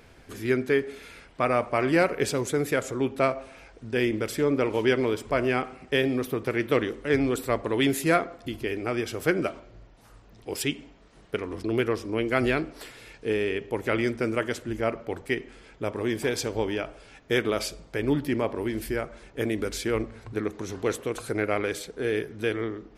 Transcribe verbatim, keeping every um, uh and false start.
suficiente para paliar esa ausencia absoluta de inversión del Gobierno de España en nuestro territorio, en nuestra provincia, y que nadie se ofenda. O sí, pero los números no engañan, eh, porque alguien tendrá que explicar por qué la provincia de Segovia es la penúltima provincia en inversión de los presupuestos generales eh, del